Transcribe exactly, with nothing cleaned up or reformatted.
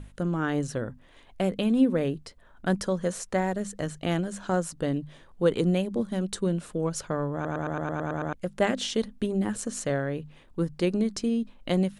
the miser, at any rate until his status as Anna's husband would enable him to enforce her right, if that should be necessary, with dignity and